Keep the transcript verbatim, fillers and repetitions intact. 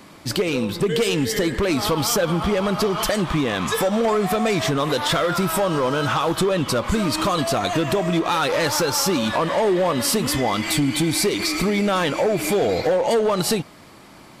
Games. The games take place from seven p m until ten p m For more information on the charity fun run and how to enter, please contact the W I S S C on oh one six one, two two six, three nine oh four or oh one six